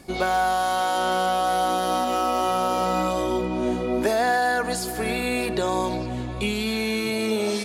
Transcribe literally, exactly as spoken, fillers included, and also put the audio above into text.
Bow. There is freedom in